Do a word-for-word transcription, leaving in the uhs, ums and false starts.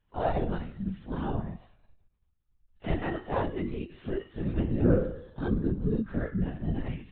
I like the flowers. And I thought the neat foot some manure on the blue curtain of the night.